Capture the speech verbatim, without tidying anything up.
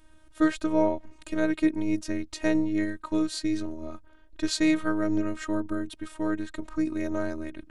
First of all, Connecticut needs a ten-year closed season law to save her remnant of shorebirds before it is completely annihilated.